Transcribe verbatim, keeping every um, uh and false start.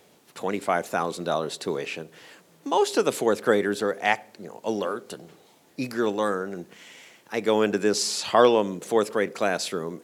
twenty-five thousand dollars tuition. Most of the fourth graders are act, you know, alert and eager to learn. And I go into this Harlem fourth grade classroom,